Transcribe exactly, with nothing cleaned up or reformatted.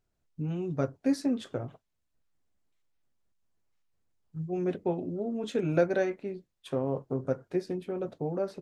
बत्तीस इंच का। वो मेरे को वो मुझे लग रहा है कि चौ बत्तीस इंच वाला थोड़ा सा